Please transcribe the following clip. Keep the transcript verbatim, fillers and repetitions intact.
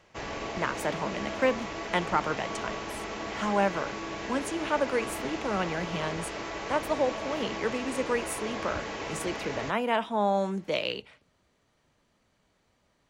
naps at home in the crib, and proper bedtimes. However, once you have a great sleeper on your hands, that's the whole point. Your baby's a great sleeper. They sleep through the night at home. They